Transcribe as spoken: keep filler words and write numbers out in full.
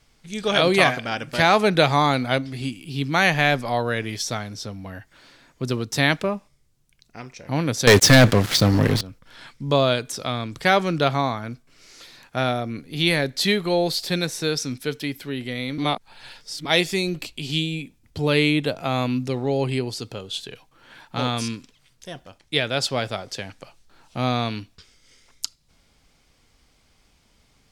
You go ahead oh, and talk yeah. about it. But. Calvin DeHaan, I, he he might have already signed somewhere. Was it with Tampa? I'm checking. I want to say Tampa for some reason. But um, Calvin DeHaan, um, he had two goals, ten assists in fifty-three games. I think he played um, the role he was supposed to. Um, Tampa. Yeah, that's what I thought, Tampa. Um,